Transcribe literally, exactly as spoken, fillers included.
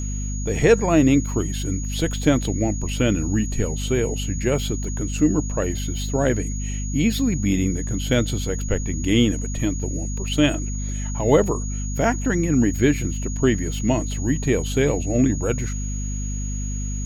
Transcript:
The headline increase in six-tenths of one percent in retail sales suggests that the consumer price is thriving, easily beating the consensus expected gain of a tenth of one percent. However, factoring in revisions to previous months, retail sales only registered